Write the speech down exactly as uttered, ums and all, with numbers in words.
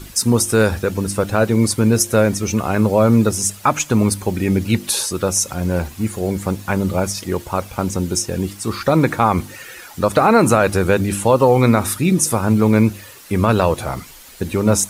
Jetzt musste der Bundesverteidigungsminister inzwischen einräumen, dass es Abstimmungsprobleme gibt, sodass eine Lieferung von einunddreißig Leopard-Panzern bisher nicht zustande kam. Und auf der anderen Seite werden die Forderungen nach Friedensverhandlungen immer lauter. Mit Jonas